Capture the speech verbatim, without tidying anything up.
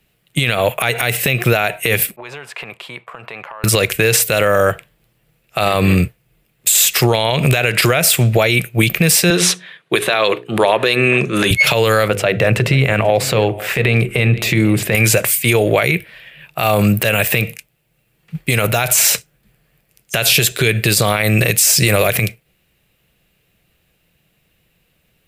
you know, I, I think that if Wizards can keep printing cards like this that are um, strong, that address white weaknesses without robbing the color of its identity and also fitting into things that feel white, um, then I think, you know, that's that's just good design. It's, you know, I think